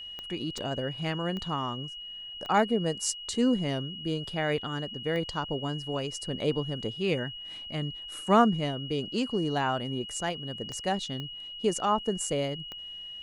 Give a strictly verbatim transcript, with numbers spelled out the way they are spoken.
after each other, hammer and tongs, the arguments to him being carried on at the very top of one's voice to enable him to hear, and from him being equally loud in the excitement of the discussion, he has often said,